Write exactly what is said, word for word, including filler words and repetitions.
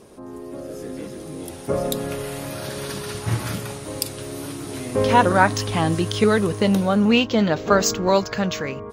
Cataract can be cured within one week in a first world country.